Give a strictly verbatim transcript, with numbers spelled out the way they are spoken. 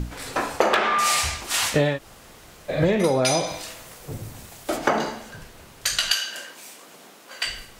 and mandrel out.